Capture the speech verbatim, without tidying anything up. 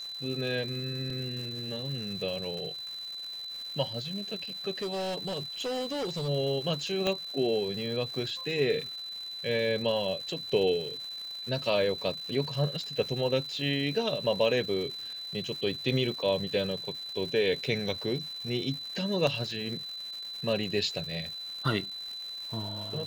すね、うーん、なんだろう。まあ、始めたきっかけは、まあ、ちょうど、その、まあ、中学校入学して、えー、まあ、ちょっと仲良かった、よく話してた友達が、まあ、バレー部にちょっと行ってみるか、みたいなことで、見学に行ったのが始まりでしたね。はい。そのあ